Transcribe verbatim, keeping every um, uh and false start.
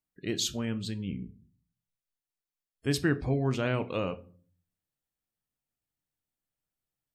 It swims in you. This Spirit pours out a